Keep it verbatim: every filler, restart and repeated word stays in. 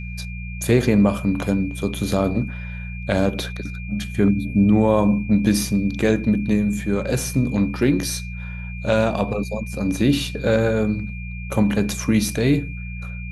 Ferien machen können, sozusagen. Er hat gesagt, wir müssen nur ein bisschen Geld mitnehmen für Essen und Drinks, äh, aber sonst an sich ähm, komplett Free Stay.